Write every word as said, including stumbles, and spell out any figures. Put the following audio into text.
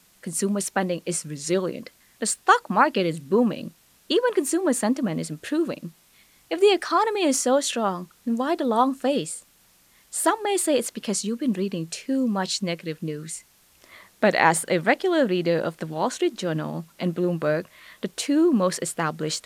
Consumer spending is resilient. The stock market is booming. Even consumer sentiment is improving. If the economy is so strong, then why the long face? Some may say it's because you've been reading too much negative news. But as a regular reader of the Wall Street Journal and Bloomberg, the two most established